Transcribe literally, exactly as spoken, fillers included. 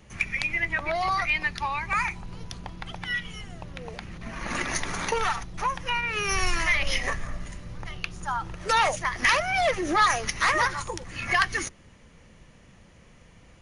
Are you gonna help your sister in the car? Hey. Okay, stop. No, I didn't drive. I don't know. You got to.